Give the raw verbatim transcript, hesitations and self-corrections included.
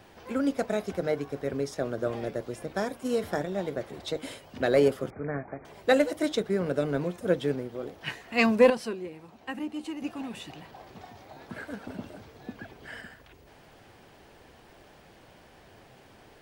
L'unica pratica medica permessa a una donna da queste parti è fare la levatrice. Ma lei è fortunata. La levatrice qui è una donna molto ragionevole. È un vero sollievo. Avrei piacere di conoscerla.